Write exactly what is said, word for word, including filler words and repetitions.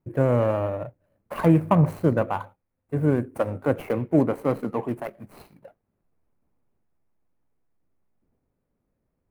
一个开放式的吧，就是整个全部的设施都会在一起的。